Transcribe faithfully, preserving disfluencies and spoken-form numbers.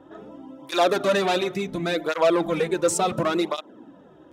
विलादत होने वाली थी तो मैं घर वालों को लेके दस साल पुरानी बात